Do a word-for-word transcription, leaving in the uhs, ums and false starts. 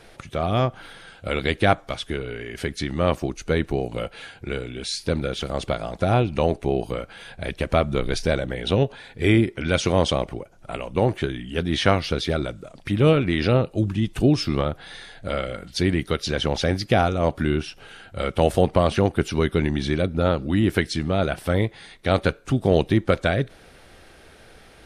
plus tard. Euh, le récap, parce que effectivement, faut que tu payes pour euh, le, le système d'assurance parentale, donc pour euh, être capable de rester à la maison, et l'assurance emploi. Alors donc, il y a des charges sociales là-dedans. Puis là, les gens oublient trop souvent, euh, tu sais, les cotisations syndicales en plus, euh, ton fonds de pension que tu vas économiser là-dedans. Oui, effectivement, à la fin, quand tu as tout compté, peut-être,